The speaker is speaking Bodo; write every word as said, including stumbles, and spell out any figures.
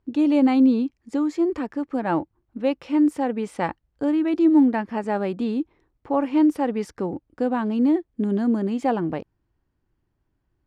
गेलेनायनि जौसिन थाखोफोराव बेकहैन्ड सार्भिसा ओरैबायदि मुंदांखा जाबाय दि फ'रहेन्ड सार्भिसखौ गोबाङैनो नुनो मोनै जालांबाय।